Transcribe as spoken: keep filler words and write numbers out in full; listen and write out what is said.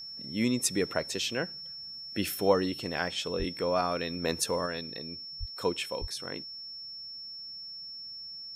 you need to be a practitioner before you can actually go out and mentor and, and coach folks, right?